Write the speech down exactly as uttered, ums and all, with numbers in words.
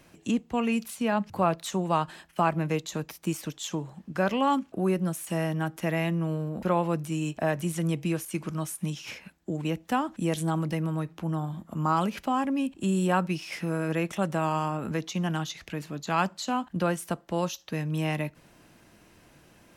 i policija koja čuva farme već od tisuću grla. Ujedno se na terenu provodi dizanje biosigurnosnih uvjeta, jer znamo da imamo i puno malih farmi i ja bih rekla da većina naših proizvođača doista poštuje mjere.